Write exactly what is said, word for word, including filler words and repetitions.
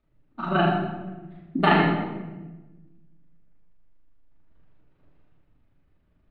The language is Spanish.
A ver, dale.